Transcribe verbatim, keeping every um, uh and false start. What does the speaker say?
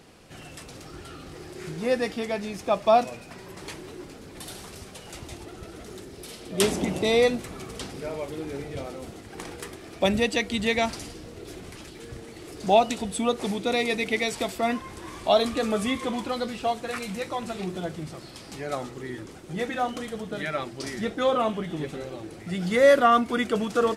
ये देखिएगा जी इसका पर, ये इसकी टेल, पंजे चेक कीजिएगा, बहुत ही खूबसूरत कबूतर है। ये देखिएगा इसका फ्रंट, और इनके मजीद कबूतरों का भी शौक करेंगे। ये कौन सा कबूतर है किंग साहब? ये रामपुरी है। ये भी रामपुरी कबूतर है? ये रामपुरी है। ये प्योर रामपुरी कबूतर है जी। ये रामपुरी कबूतर